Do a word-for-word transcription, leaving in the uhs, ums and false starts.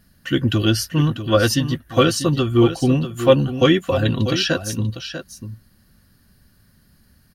Touristen, weil sie die polsternde Wirkung von Heuballen unterschätzen.